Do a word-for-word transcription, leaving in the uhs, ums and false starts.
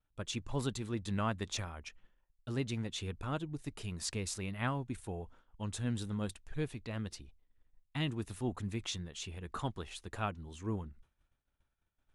but she positively denied the charge, alleging that she had parted with the king scarcely an hour before on terms of the most perfect amity, and with the full conviction that she had accomplished the cardinal's ruin.